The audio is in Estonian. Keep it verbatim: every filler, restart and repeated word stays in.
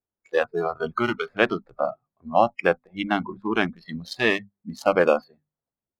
vaatlejad võivad veel kõrbes redutada, on vaatlejate hinnangul suurem küsimus see, mis saab edasi.